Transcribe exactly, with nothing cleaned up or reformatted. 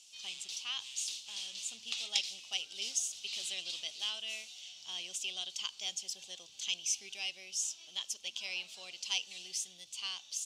kinds of taps. Um, some people like them quite loose because they're a little bit louder. Uh, you'll see a lot of tap dancers with little tiny screwdrivers, and that's what they carry them for, to tighten or loosen the taps.